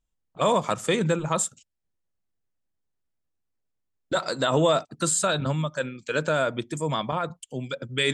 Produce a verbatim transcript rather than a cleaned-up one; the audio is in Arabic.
اه حرفيا ده اللي حصل. لا ده هو قصه ان هم كانوا ثلاثه بيتفقوا مع بعض وباينين